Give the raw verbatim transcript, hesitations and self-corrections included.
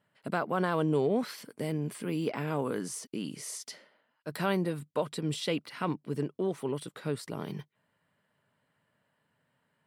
About one hour north, then three hours east. A kind of bottom-shaped hump with an awful lot of coastline.